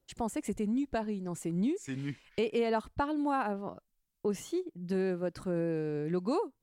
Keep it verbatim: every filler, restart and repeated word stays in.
Je pensais que c'était Nu Paris. Non, c'est Nu. C'est Nu. Et, et alors, parle-moi avant aussi de votre logo.